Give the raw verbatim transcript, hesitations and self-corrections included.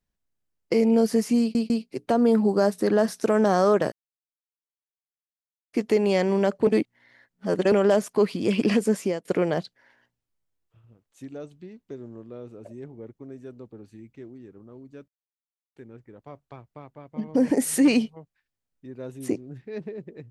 Eh, no sé si también jugaste las tronadoras, que tenían una cura y uno las cogía y las hacía tronar. Ajá. Sí las vi, pero no las, así de jugar con ellas, no, pero sí vi que, uy, era una bulla tenaz que era pa, pa, pa, pa, pa, pa, pa, pa, pa, pa, pa, Sí, pa, y era así. sí.